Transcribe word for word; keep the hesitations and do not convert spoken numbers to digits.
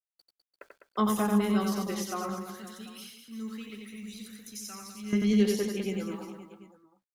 Enfermé dans son destin, Frédéric nourrit les plus vives réticences vis-à-vis de cet événement.